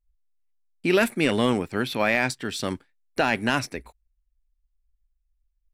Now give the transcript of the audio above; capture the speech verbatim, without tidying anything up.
He left me alone with her, so I asked her some diagnostic questions.